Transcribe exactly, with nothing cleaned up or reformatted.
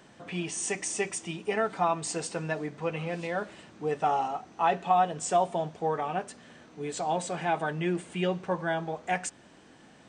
P six sixty intercom system that we put in here with uh, iPod and cell phone port on it. We also have our new field programmable X